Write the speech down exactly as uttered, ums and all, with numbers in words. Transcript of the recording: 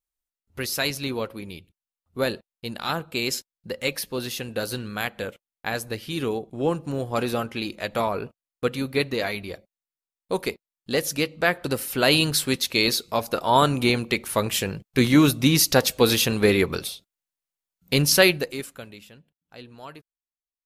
Precisely what we need. Well, in our case, the X position doesn't matter as the hero won't move horizontally at all, but you get the idea. Okay, let's get back to the flying switch case of the onGameTick function to use these touch position variables. Inside the if condition, I'll modify